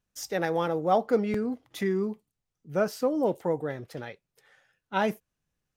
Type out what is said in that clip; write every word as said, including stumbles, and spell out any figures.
And I want to welcome you to the solo program tonight. I